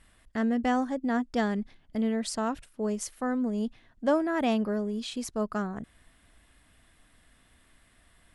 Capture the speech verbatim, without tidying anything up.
Amabel had not done, and in her soft voice, firmly, though not angrily, she spoke on.